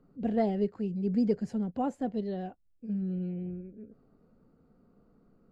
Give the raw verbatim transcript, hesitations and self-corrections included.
Breve quindi, video che sono apposta per mhmm